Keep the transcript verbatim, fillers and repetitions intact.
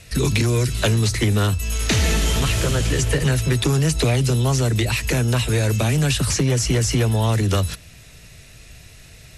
الأجور المسلمة. محكمة الاستئناف بتونس تعيد النظر بأحكام نحو أربعين شخصية سياسية معارضة